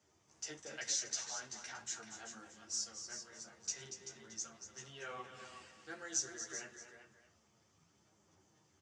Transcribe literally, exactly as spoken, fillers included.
take that extra time to capture memories. So memories on tape, memories on video, memories of your grandparents.